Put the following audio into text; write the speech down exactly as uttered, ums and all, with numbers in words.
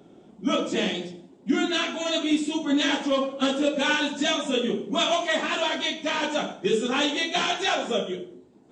Look, James, you're not going to be supernatural until God is jealous of you. Well, okay, how do I get God jealous? This is how you get God jealous of you.